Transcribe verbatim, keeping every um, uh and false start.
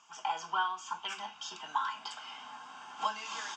As well, something to keep in mind. Well, New Year